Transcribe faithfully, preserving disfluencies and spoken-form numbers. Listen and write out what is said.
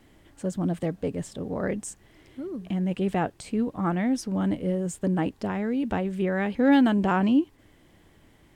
So it's one of their biggest awards. Ooh. And they gave out two honors. One is The Night Diary by Veera Hiranandani.